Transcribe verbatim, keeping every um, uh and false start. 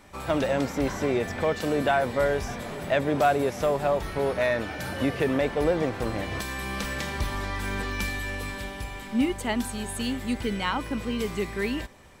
Come to M C C. It's culturally diverse. Everybody is so helpful, and you can make a living from here. New to M C C, you can now complete a degree